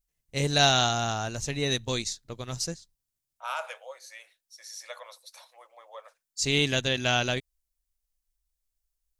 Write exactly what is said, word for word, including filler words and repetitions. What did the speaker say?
Es la, la serie de Boys, ¿lo conoces? Ah, The Boys, sí. Sí, sí, sí, la conozco. Está muy, muy buena. Sí, la, la, la